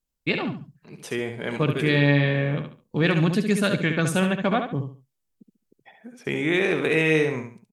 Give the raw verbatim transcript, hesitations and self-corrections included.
¿Vieron? Sí, em, Porque hubieron muchos que, sa- que alcanzaron a escapar, pues. sí, eh,